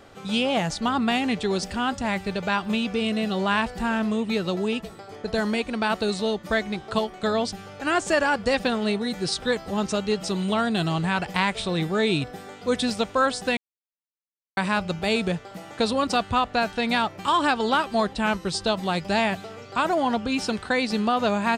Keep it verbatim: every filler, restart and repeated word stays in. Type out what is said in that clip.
Yes, my manager was contacted about me being in a Lifetime Movie of the Week that they're making about those little pregnant cult girls, and I said I'd definitely read the script once I did some learning on how to actually read, which is the first thing I have the baby, because once I pop that thing out, I'll have a lot more time for stuff like that. I don't want to be some crazy mother who has